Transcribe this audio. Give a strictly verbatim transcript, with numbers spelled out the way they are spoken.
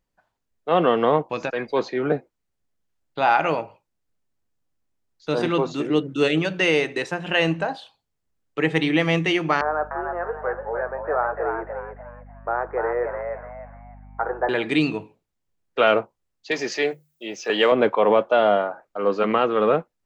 No, no, no, Otra, está imposible, claro. está Entonces los, du- imposible. los dueños de, de esas rentas, preferiblemente ellos van a ganar dinero y pues obviamente van a querer, van a querer arrendarle al gringo. Claro. Sí, sí, sí. Y se llevan de corbata a los demás, ¿verdad?